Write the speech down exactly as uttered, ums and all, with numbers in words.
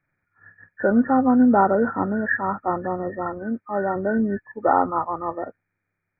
که می‌توانیم برای همه شهروندان زمین آینده‌ای نیکو به ارمغان آوریم.